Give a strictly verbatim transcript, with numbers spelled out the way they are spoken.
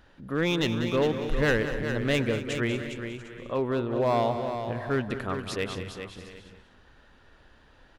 Green and gold parrot in the mango tree over the wall had heard the conversation.